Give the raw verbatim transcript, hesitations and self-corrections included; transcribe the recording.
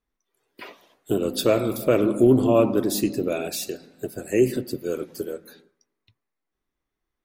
En dat soarget foar in ûnhâldbere sitewaasje en ferheget de wurkdruk.